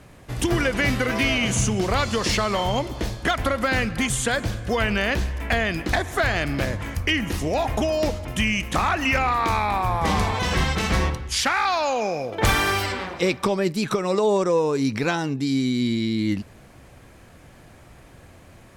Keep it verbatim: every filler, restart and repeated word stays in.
Tous les vendredis su Radio Shalom quatre-vingt-dix-sept point net N F M. Il fuoco d'Italia. Ciao! E come dicono loro i grandi